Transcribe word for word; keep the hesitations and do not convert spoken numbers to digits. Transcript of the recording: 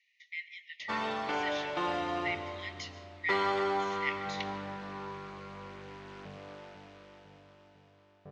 and in the terminal position with a blunt round snout.